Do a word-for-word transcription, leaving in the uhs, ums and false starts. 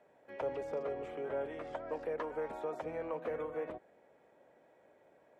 Também sabemos esperar isto. Não quero ver-te sozinha, não quero ver.